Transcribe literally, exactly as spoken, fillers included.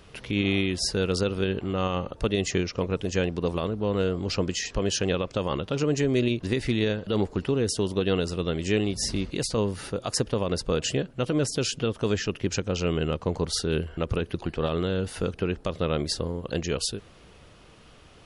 z rezerwy na podjęcie już konkretnych działań budowlanych, bo one muszą być pomieszczenia adaptowane. Także będziemy mieli dwie filie domów kultury, jest to uzgodnione z radami dzielnic i jest to akceptowane społecznie. Natomiast też dodatkowe środki przekażemy na konkursy, na projekty kulturalne, w których partnerami są N G O sy.